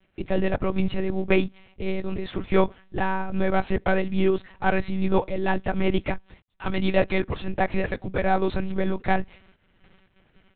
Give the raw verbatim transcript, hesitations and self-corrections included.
de la provincia de Hubei, eh, donde surgió la nueva cepa del virus, ha recibido el alta médica, a medida que el porcentaje de recuperados a nivel local